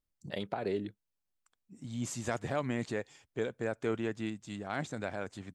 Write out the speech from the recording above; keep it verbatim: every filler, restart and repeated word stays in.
É imparelho. Isso, exato, realmente, é, pela, pela teoria de, de Einstein, da relatividade,